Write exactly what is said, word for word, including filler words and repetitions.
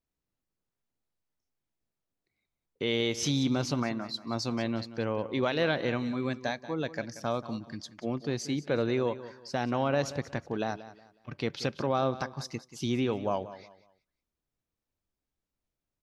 Eh, sí, más o menos, más o menos, pero igual era, era un muy buen taco, la carne estaba como que en su punto y sí, pero digo, o sea, no era espectacular, porque pues he probado tacos que sí digo, wow.